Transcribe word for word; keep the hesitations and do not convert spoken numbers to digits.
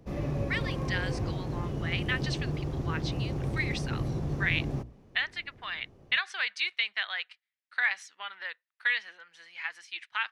really does go a long way, not just for the people watching you, but for yourself. Right. That's a good point. And also, I do think that, like, Chris, one of the criticisms is he has this huge platform.